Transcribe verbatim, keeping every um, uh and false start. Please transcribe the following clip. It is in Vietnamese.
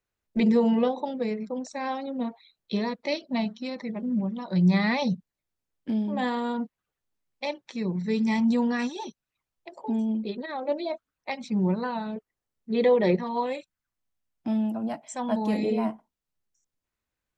Bình thường lâu không về thì không sao, nhưng mà ý là Tết này kia thì vẫn muốn là ở nhà ấy. Ừ. Nhưng mà em kiểu về nhà nhiều ngày ấy, em không Ừ. tí nào luôn ấy. Em, em chỉ muốn là đi đâu đấy thôi. Ừ, công nhận. Xong Mà kiểu như rồi. là